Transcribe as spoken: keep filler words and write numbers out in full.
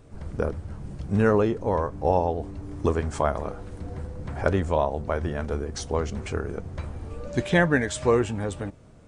that nearly or all living phyla had evolved by the end of the explosion period. The Cambrian explosion has been